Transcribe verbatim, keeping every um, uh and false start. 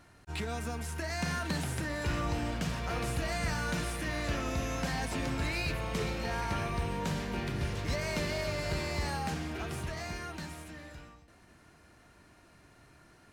'Cause I'm standing still, I'm standing still as you leave me now. Yeah, I'm standing still.